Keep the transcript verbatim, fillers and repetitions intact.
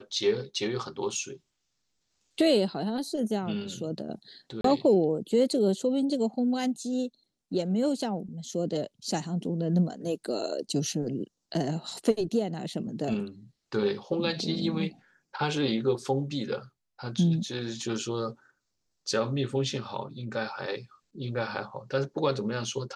节节约很多水。对，好像是这样子说的。嗯、包括我觉得这个，说不定这个烘干机也没有像我们说的想象中的那么那个，就是呃费电啊什么的。嗯，对，烘干机因为它是一个封闭的，它只只就是说，只要密封性好，应该还应该还好。但是不管怎么样说，